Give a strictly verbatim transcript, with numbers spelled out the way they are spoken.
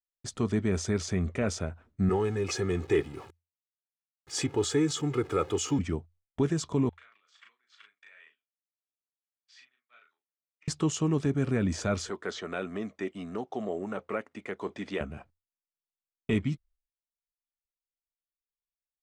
Esto debe hacerse en casa, no en el cementerio. Si posees un retrato suyo, puedes colocar las flores frente a él. Sin embargo, esto solo debe realizarse ocasionalmente y no como una práctica cotidiana. Evita